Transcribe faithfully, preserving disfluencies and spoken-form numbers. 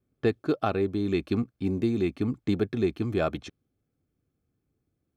തെക്ക് അറേബ്യയിലേക്കും ഇന്ത്യയിലേക്കും ടിബറ്റിലേക്കും വ്യാപിച്ചു.